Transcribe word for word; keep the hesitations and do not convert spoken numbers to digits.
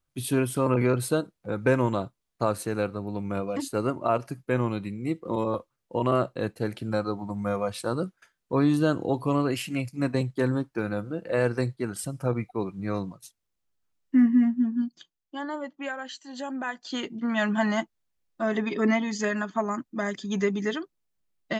Bir süre sonra görsen e, ben ona tavsiyelerde bulunmaya başladım. Artık ben onu dinleyip o, ona e, telkinlerde bulunmaya başladım. O yüzden o konuda işin ehline denk gelmek de önemli. Eğer denk gelirsen tabii ki olur. Niye olmaz? Hı hı hı hı. Yani evet, bir araştıracağım, belki bilmiyorum, hani öyle bir öneri üzerine falan belki gidebilirim.